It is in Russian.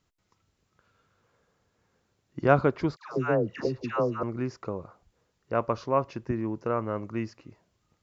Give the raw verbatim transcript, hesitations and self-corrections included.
Я хочу сказать, я сейчас с английского. Я пошла в четыре утра на английский.